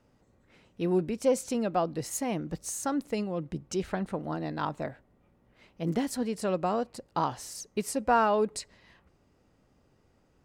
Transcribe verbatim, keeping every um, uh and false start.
It will be tasting about the same, but something will be different from one another. And that's what it's all about us. It's about